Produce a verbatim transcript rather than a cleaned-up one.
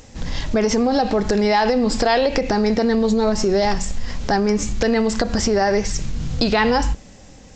Merecemos la oportunidad de mostrarle que también tenemos nuevas ideas, también tenemos capacidades y ganas